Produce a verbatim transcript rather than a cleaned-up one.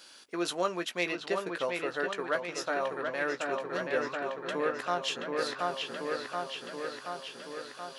It was one which made it, it difficult for her to reconcile her marriage with Linda to her conscience.